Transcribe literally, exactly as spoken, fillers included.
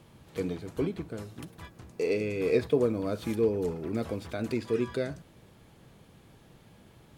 tendencias políticas, ¿no? Eh, esto, bueno, ha sido una constante histórica